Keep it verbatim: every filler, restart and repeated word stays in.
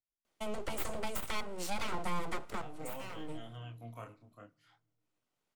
Pensando no bem-estar geral da, da prova, sabe? Aham, concordo, concordo.